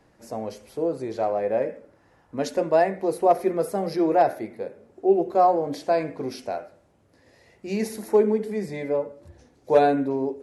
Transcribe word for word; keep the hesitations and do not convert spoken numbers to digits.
que são as pessoas, e já lá irei, mas também pela sua afirmação geográfica, o local onde está incrustado. E isso foi muito visível quando